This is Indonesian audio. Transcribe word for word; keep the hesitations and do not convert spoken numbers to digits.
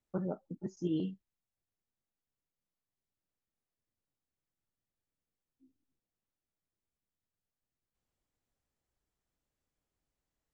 Bener, itu sih.